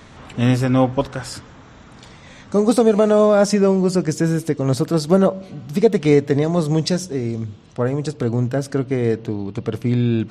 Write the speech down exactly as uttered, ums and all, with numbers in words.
en este nuevo podcast. Con gusto, mi hermano, ha sido un gusto que estés este con nosotros. Bueno, fíjate que teníamos muchas, eh, por ahí muchas preguntas, creo que tu, tu perfil